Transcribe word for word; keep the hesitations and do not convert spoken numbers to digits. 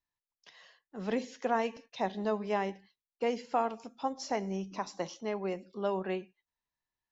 Frithgraig, Cernywiaid, Geuffordd Pontsenni, Castell Newydd, Lowri.